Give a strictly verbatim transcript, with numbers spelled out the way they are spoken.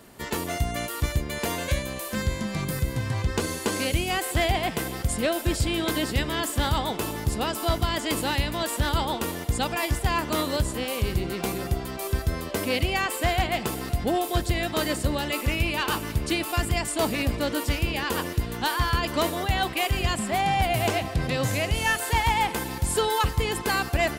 Queria ser seu bichinho de estimação, suas bobagens, só emoção, só pra estar com você. Queria ser o motivo de sua alegria, te fazer sorrir todo dia. Ai, como eu queria ser. Eu queria ser sua artista preferida,